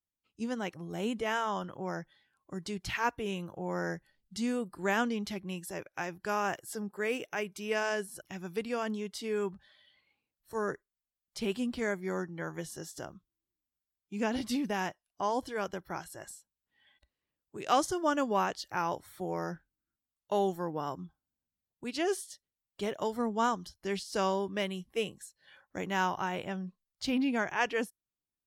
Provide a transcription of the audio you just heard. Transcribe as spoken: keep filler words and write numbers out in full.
even like lay down or or do tapping or do grounding techniques. I've, I've got some great ideas. I have a video on YouTube for taking care of your nervous system. You got to do that all throughout the process. We also want to watch out for overwhelm. We just get overwhelmed. There's so many things. Right now, I am changing our address.